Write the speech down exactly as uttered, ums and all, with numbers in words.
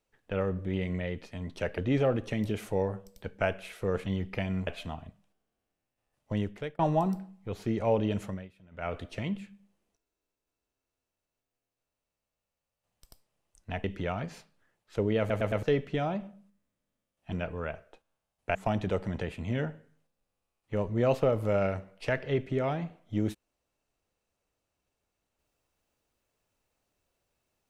that are being made in Checkr. These are the changes for the patch version you can patch nine. When you click on one, you'll see all the information about the change. Next, A P Is. So we have an A P I, and that we're at. Find the documentation here. You'll, we also have a check A P I used